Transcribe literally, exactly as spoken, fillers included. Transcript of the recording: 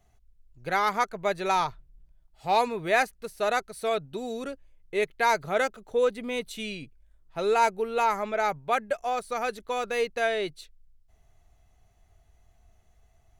ग्राहक बजलाह, "हम व्यस्त सड़कसँ दूर एकटा घरक खोजमे छी, हल्ला गुल्ला हमरा बड्ड असहज कऽ दैत अछि।"